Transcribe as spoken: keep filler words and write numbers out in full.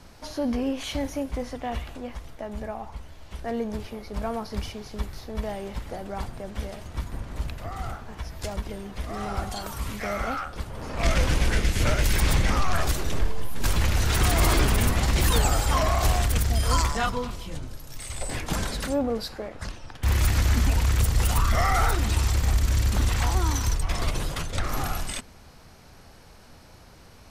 Så det känns inte så där jättebra. Eller det känns ju bra, men alltså det känns inte så där jättebra att jag blev att jag blev mördad direkt. Double kill. Scribble script.